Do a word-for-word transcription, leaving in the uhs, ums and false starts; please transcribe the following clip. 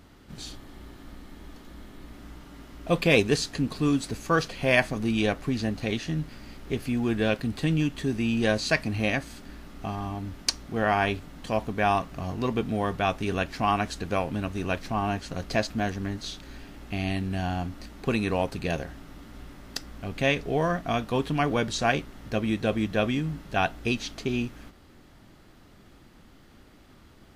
Okay, this concludes the first half of the uh, presentation. If you would uh, continue to the uh, second half, um, where I talk about uh, a little bit more about the electronics, development of the electronics, uh, test measurements, and um, putting it all together. Okay, or uh, go to my website, w w w dot h t